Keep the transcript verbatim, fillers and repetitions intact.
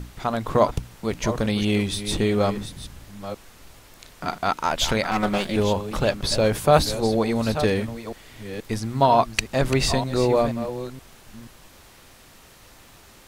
pan and crop, which you're going to use to um, uh, actually animate your clip. So first of all, what you want to do is mark every single um,